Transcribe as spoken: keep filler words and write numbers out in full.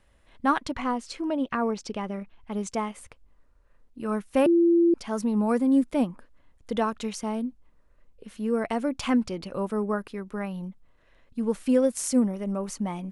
not to pass too many hours together at his desk. "Your face tells me more than you think," the doctor said. "If you are ever tempted to overwork your brain, you will feel it sooner than most men.